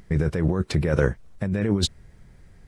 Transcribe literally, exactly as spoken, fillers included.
me that they worked together, and that it was